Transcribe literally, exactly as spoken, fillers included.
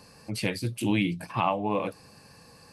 目前是足以 cover